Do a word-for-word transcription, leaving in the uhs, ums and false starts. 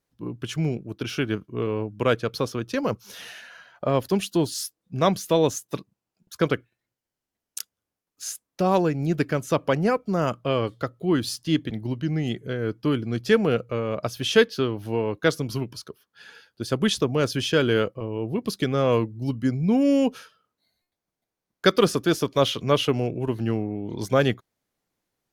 почему вот решили э, брать и обсасывать темы, э, в том, что с, нам стало, стр- скажем так, стало не до конца понятно, э, какую степень глубины э, той или иной темы э, освещать в каждом из выпусков. То есть обычно мы освещали э, выпуски на глубину, которая соответствует наш, нашему уровню знаний